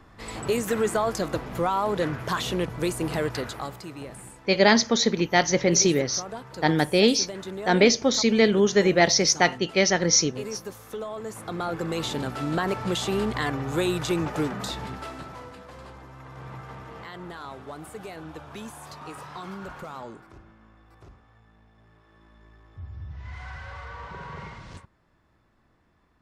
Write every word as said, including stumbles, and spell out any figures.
is the result of the proud and passionate racing heritage of T V S. Té grans possibilitats defensives. Tanmateix, també és possible l'ús de diverses tàctiques agressives. It is the flawless amalgamation of manic machine and raging brute. And now, once again, the beast is on the prowl.